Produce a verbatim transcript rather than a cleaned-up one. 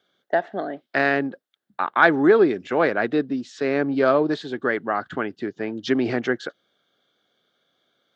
Definitely. And I I really enjoy it. I did the Sam Yo, this is a great Rock twenty-two thing, Jimi Hendrix